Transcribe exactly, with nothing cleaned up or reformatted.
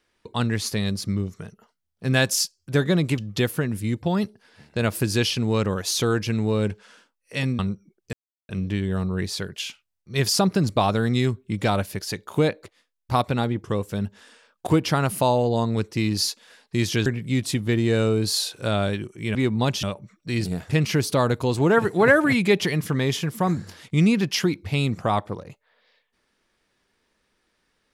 understands movement. And that's, they're going to give different viewpoint than a physician would or a surgeon would, and, and do your own research. If something's bothering you, you got to fix it quick. Pop an ibuprofen. Quit trying to follow along with these these just YouTube videos. Uh, you know, be a much uh, these yeah. Pinterest articles, whatever whatever you get your information from. You need to treat pain properly.